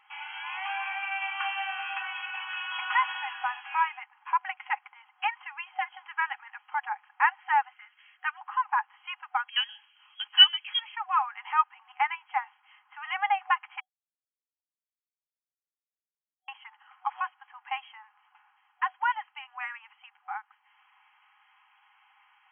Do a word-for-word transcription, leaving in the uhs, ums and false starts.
Investment by private and public sectors into research and development of products and services that will combat the superbug will play a crucial role in helping the N H S to eliminate bacteria of hospital patients, as well as being wary of superbugs.